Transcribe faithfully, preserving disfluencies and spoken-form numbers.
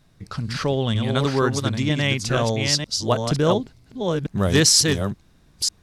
controlling. In other words, the D N A tells what to build. Right. This is